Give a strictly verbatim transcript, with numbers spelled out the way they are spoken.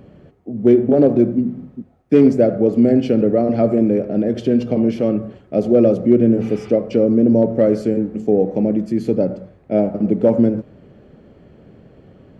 with one of the things that was mentioned around having a, an exchange commission, as well as building infrastructure, minimal pricing for commodities, so that um, the government